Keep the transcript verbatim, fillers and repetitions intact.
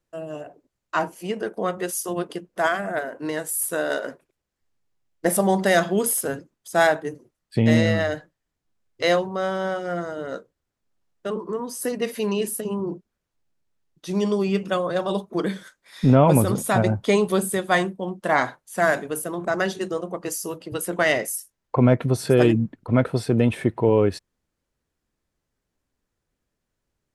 a vida com a pessoa que tá nessa, nessa montanha russa, sabe? Sim, É, é uma. Eu eu não sei definir sem diminuir para. É uma loucura. não, Você mas não sabe é, quem você vai encontrar, sabe? Você não tá mais lidando com a pessoa que você conhece. como é que Você tá você, li- como é que você identificou esse